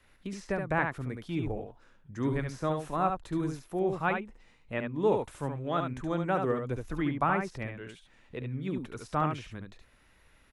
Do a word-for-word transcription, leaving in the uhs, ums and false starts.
He stepped back from the keyhole, drew himself up to his full height, and looked from one to another of the three bystanders in mute astonishment.